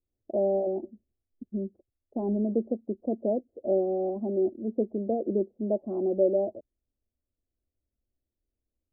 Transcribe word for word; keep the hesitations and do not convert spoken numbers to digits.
Eee, hı, kendine de çok dikkat et. Eee, hani, bu şekilde iletişimde kalma, böyle